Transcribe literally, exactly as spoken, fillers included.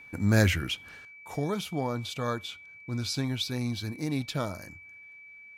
measures. Chorus one starts when the singer sings in any time.